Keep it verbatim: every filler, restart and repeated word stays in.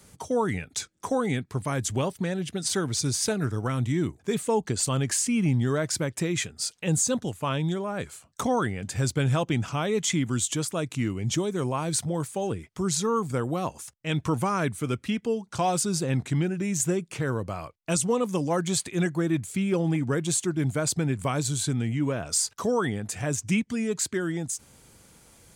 Corient. Corient provides wealth management services centered around you. They focus on exceeding your expectations and simplifying your life. Corient has been helping high achievers just like you enjoy their lives more fully, preserve their wealth, and provide for the people, causes, and communities they care about. As one of the largest integrated fee-only registered investment advisors in the U S, Corient has deeply experienced